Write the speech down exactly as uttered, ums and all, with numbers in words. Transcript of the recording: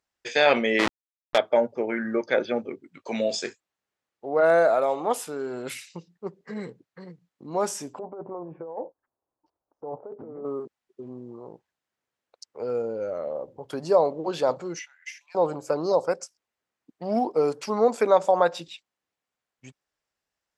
faire, mais tu as pas encore eu l'occasion de de commencer? Ouais, alors moi, c'est moi, c'est complètement différent. En fait, Mmh mh. heu, hem, heu, pour te dire, en gros, j'ai un peu je je suis né dans une famille, en fait, où, heu, tout le monde fait de l'informatique. Du